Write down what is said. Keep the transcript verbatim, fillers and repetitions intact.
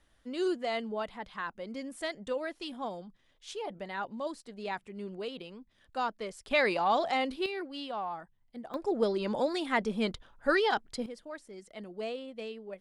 Knew then what had happened and sent Dorothy home. She had been out most of the afternoon waiting. Got this carryall, and here we are. And Uncle William only had to hint, "Hurry up," to his horses, and away they went.